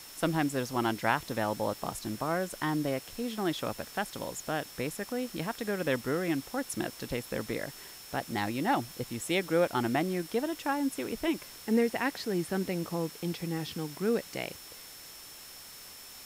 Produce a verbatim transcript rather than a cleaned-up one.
Sometimes there's one on draft available at Boston bars, and they occasionally show up at festivals, but basically, you have to go to their brewery in Portsmouth to taste their beer. But now you know. If you see a gruit on a menu, give it a try and see what you think. And there's actually something called International Gruit Day.